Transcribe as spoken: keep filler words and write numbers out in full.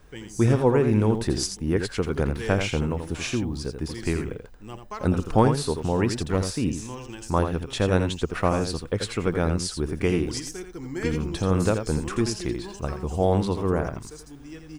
We have already noticed the extravagant fashion of the shoes at this period, and the points of Maurice de Bracy might have challenged the prize of extravagance with a gaze, being turned up and twisted like the horns of a ram.